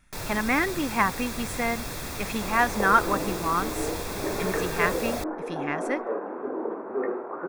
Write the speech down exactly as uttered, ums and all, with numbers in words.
"Can a man be happy," he said, "if he has not what he wants? And is he happy if he has it?"